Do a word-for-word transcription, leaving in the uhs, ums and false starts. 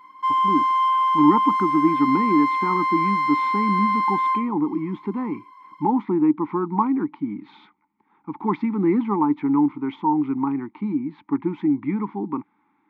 a flute. When replicas of these are made, it's found that they use the same musical scale that we use today. Mostly they preferred minor keys. Of course, even the Israelites are known for their songs in minor keys, producing beautiful but